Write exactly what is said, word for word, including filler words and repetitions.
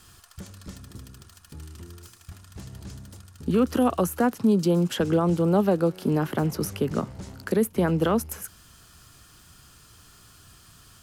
Jutro ostatni dzień przeglądu nowego kina francuskiego. Krystian Drozd